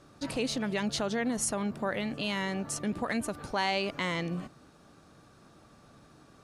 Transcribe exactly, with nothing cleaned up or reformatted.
Education of young children is so important, and importance of play and